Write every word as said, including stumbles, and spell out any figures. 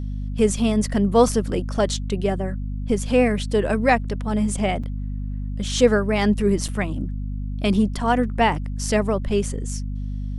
His hands convulsively clutched together. His hair stood erect upon his head. A shiver ran through his frame, and he tottered back several paces.